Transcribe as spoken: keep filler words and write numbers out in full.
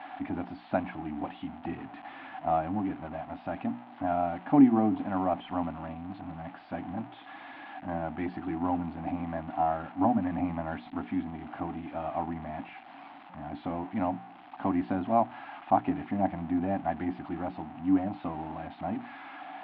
because that's essentially what he did. Uh, and we'll get into that in a second. Uh, Cody Rhodes interrupts Roman Reigns in the next segment. Uh, basically, Romans and Heyman are Roman and Heyman are refusing to give Cody uh, a rematch. Uh, so, you know, Cody says, well, fuck it, if you're not going to do that, and I basically wrestled you and Solo last night,